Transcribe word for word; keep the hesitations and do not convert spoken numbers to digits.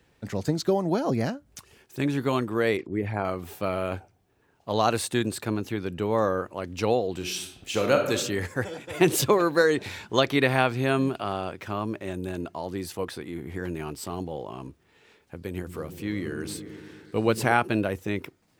Central. Things going well, yeah? Things are going great. We have uh, a lot of students coming through the door. Like Joel just showed up this year. And so we're very lucky to have him uh, come. And then all these folks that you hear in the ensemble um, have been here for a few years. But what's happened, I think,